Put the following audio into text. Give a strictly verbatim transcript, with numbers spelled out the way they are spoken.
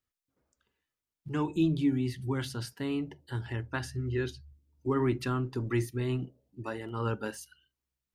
No injuries were sustained and her passengers were returned to Brisbane by another vessel.